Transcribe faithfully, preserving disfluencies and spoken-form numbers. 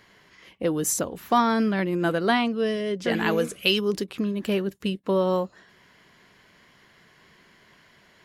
It was so fun learning another language, and mm-hmm. I was able to communicate with people.